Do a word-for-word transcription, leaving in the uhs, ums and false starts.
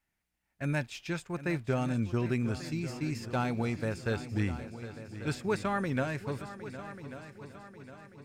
And that's just what they've done in building the C C Skywave S S B, the Swiss Army knife of